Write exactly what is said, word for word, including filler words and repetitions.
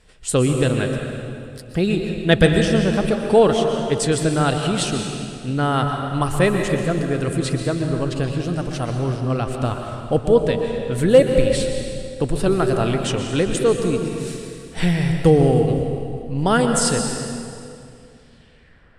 στο ίντερνετ ή να επενδύσουν σε κάποιο course έτσι ώστε να αρχίσουν να μαθαίνουν σχετικά με τη διατροφή, σχετικά με την προπόνηση και να αρχίσουν να τα προσαρμόζουν όλα αυτά. Οπότε βλέπεις το που θέλω να καταλήξω, βλέπεις το ότι ε, το mindset